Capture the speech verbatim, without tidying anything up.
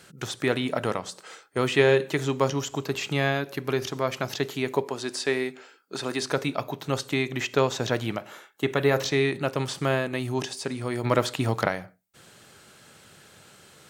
dospělý a dorost. Jo, že těch zubařů skutečně ti byli třeba až na třetí jako pozici z hlediska té akutnosti, když to seřadíme. Ti pediatři, na tom jsme nejhůř z celého Jihomoravského kraje.